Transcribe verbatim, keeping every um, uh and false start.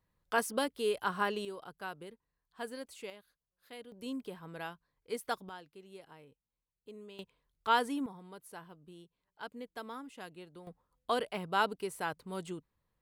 قصبہ کے اہالی و اکابر حضرت شیخ خیر الدین کے ہمراہ استقبال کے لیے آئے ان میں قاضی محمد صاحب بھی اپنے تمام شاگردوں اور احباب کے ساتھ موجود۔